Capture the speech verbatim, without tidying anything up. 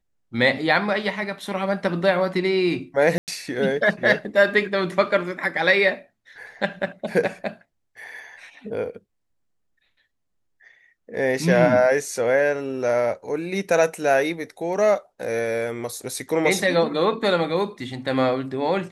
ما يا عم اي حاجه بسرعه، ما انت بتضيع وقت ليه؟ ماشي ماشي يلا. انت انت بتفكر تضحك عليا. آه، ماشي، امم عايز سؤال. آه، قول لي ثلاث لعيبة كورة، آه، مص- بس يكونوا انت مصريين. جو- جاوبت ولا ما جاوبتش؟ انت ما قلت ما قلت